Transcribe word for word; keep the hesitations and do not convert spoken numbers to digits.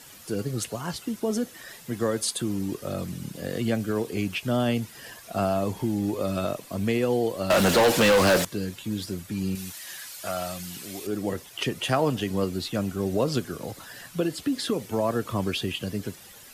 I think it was last week, was it? In regards to um, a young girl, age nine, uh, who uh, a male, uh, an adult male, had uh, accused of being um, or ch- challenging whether this young girl was a girl. But it speaks to a broader conversation. I think that